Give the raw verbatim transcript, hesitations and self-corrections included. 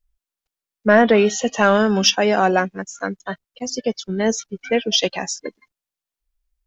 من رئیس تمام موش‌های عالم هستم، تنها کسی که تونست هیتلر رو شکست بده.